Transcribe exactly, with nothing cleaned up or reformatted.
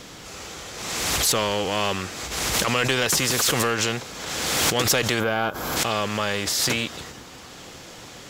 So um, I'm going to do that C six conversion. Once I do that, uh, my seat